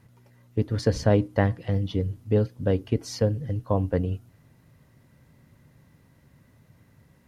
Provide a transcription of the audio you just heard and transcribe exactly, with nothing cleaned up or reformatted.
It was a side tank engine built by Kitson and Company.